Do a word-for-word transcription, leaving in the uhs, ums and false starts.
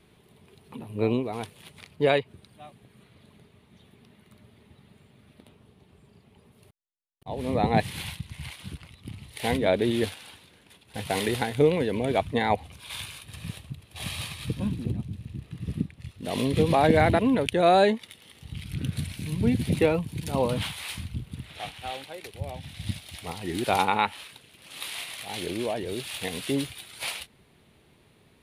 Ngưng bạn ơi. Dây. Ẩu nữa bạn ơi. Sáng giờ đi hai thằng đi hai hướng bây giờ mới gặp nhau. Động cái bãi ra đánh đâu chơi. Không biết hết trơn. Đâu rồi? À, sao không thấy được có không? Mà dữ ta. Quá dữ quá dữ. Hàng chi.